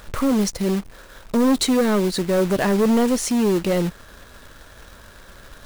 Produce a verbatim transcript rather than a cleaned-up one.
promised him, only two hours ago, that I would never see you again.